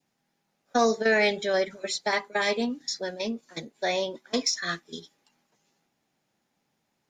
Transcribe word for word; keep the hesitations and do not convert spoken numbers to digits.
Culver enjoyed horseback riding, swimming, and playing ice hockey.